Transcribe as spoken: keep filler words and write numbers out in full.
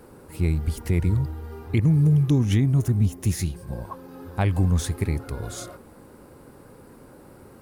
que hay misterio en un mundo lleno de misticismo, algunos secretos